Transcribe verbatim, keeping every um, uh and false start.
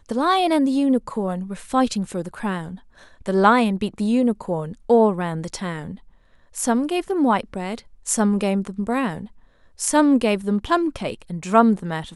The lion and the unicorn were fighting for the crown. The lion beat the unicorn all round the town. Some gave them white bread, some gave them brown. Some gave them plum cake and drummed them out of